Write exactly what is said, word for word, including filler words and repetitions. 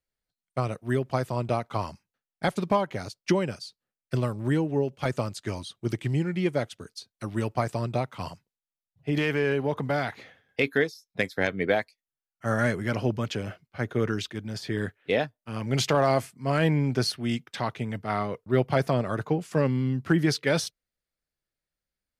found at real python dot com. After the podcast, join us and learn real-world Python skills with a community of experts at real python dot com. Hey, David, welcome back. Hey, Chris. Thanks for having me back. All right, we got a whole bunch of PyCoders goodness here. Yeah. Uh, I'm going to start off mine this week talking about Real Python article from previous guest,